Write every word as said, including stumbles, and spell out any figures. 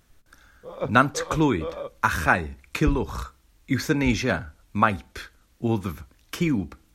Nant Clwyd, Achau, Culwch, Euthanasia, Maip, Wddf, Ciwb.